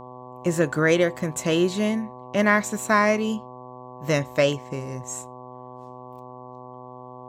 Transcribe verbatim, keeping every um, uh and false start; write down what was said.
is a greater contagion in our society than faith is.